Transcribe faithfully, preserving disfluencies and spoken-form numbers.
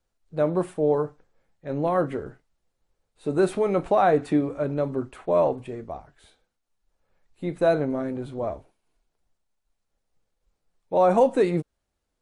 number four, and larger. So this wouldn't apply to a number twelve J box. Keep that in mind as well. Well, I hope that you've